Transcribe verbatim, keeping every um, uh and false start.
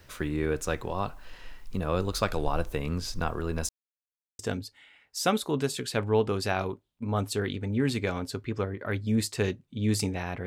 For you, it's like, well, you know, it looks like a lot of things, not really necessarily systems. Some school districts have rolled those out months or even years ago, and so people are, are used to using that, or